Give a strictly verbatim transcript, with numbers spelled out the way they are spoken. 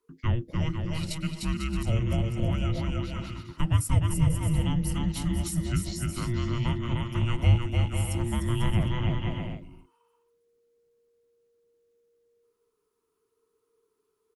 Hiç gitmediğimiz orman falan yaşamış. Ya ben sana ben sana sorarım senin için nasıl geçti? Kendine neler neler dünyada sana neler oldu?